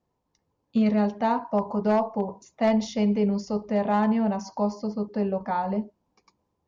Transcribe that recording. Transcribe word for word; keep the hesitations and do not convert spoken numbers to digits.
In realtà, poco dopo, Stan scende in un sotterraneo nascosto sotto il locale.